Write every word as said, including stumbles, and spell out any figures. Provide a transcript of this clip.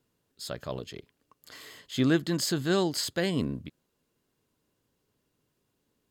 psychology. She lived in Seville, Spain,